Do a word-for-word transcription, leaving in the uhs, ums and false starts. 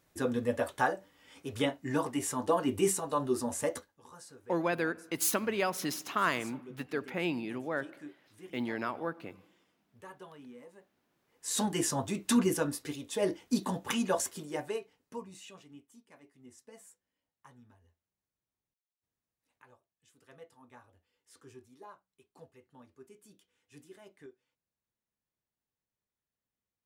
Les hommes de Néandertal, eh bien, leurs descendants, les descendants de nos ancêtres, recevaient... Or whether it's somebody else's time that they're paying you to work and you're not working. D'Adam et Ève sont descendus tous les hommes spirituels, y compris lorsqu'il y avait pollution génétique avec une espèce animale. Alors, je voudrais mettre en garde. Ce que je dis là est complètement hypothétique. Je dirais que